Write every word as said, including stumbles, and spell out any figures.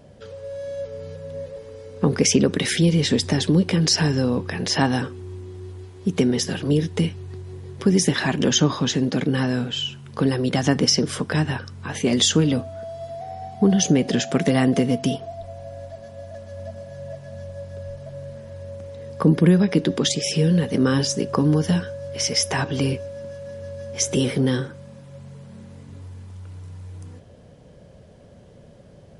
Aunque si lo prefieres o estás muy cansado o cansada y temes dormirte, puedes dejar los ojos entornados con la mirada desenfocada hacia el suelo, unos metros por delante de ti. Comprueba que tu posición, además de cómoda, es estable, es digna.